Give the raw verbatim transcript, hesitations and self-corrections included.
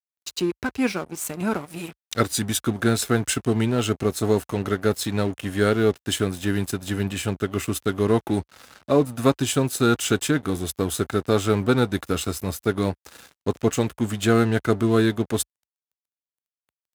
papieżowi seniorowi. Arcybiskup Genswein przypomina, że pracował w Kongregacji Nauki Wiary od tysiąc dziewięćset dziewięćdziesiątego szóstego roku, a od dwa tysiące trzeciego został sekretarzem Benedykta szesnastego. Od początku widziałem, jaka była jego postawa.